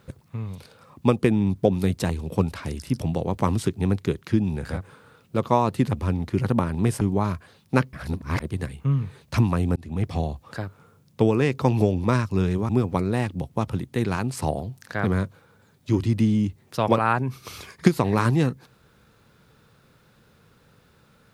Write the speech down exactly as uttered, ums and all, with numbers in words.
มันเป็นปมในใจของคนไทยที่ผมบอกว่าความรู้สึกนี้มันเกิดขึ้นนะครับแล้วก็ที่สำคัญคือรัฐบาลไม่ซื้อว่านักอ่านหายไปไหนทำไมมันถึงไม่พอตัวเลขก็งงมากเลยว่าเมื่อวันแรกบอกว่าผลิตได้ล้านสองใช่ไหมฮะอยู่ดีๆสองล้านคือสองล้านเนี่ย